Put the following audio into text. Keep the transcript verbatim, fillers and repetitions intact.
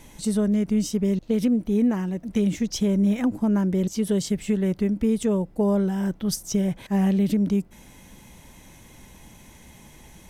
지조 내든 시베 레림디 나라 덴슈 체니 엠코남벨 지조 십슈 레든 비조 고라 두스제 레림디